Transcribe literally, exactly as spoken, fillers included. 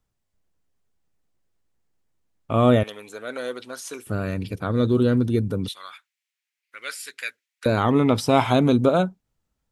اه يعني من زمان وهي بتمثل، فيعني كانت عامله دور جامد جدا بصراحه. فبس كانت عامله نفسها حامل بقى،